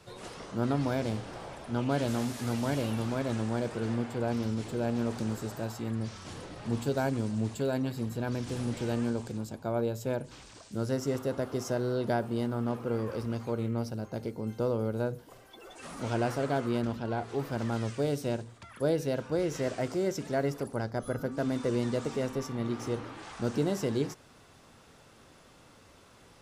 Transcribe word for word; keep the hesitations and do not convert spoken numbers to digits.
No, no muere. No muere, no, no muere, no muere, no muere, pero es mucho daño, es mucho daño lo que nos está haciendo. Mucho daño, mucho daño, sinceramente es mucho daño lo que nos acaba de hacer. No sé si este ataque salga bien o no, pero es mejor irnos al ataque con todo, ¿verdad? Ojalá salga bien, ojalá... Uf, hermano, puede ser, puede ser, puede ser. Hay que reciclar esto por acá perfectamente bien. Ya te quedaste sin elixir. ¿No tienes elixir?